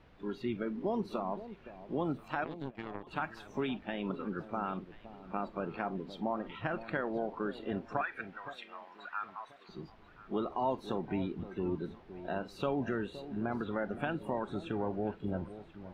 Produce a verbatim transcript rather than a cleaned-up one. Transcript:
to receive a once-off one thousand euro tax-free payment under a plan passed by the Cabinet this morning. Healthcare workers in private nursing homes and hospices will also be included. Uh, soldiers, members of our defence forces who are working in